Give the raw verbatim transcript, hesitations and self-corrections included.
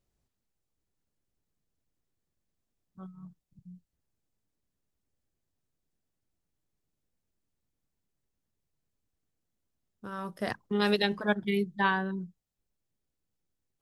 Ah. Ah, ok, non avete ancora organizzato.